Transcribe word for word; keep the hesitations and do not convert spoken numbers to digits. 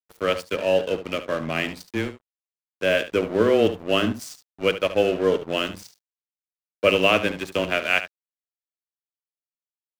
for us to all open up our minds to, that the world wants what the whole world wants, but a lot of them just don't have access.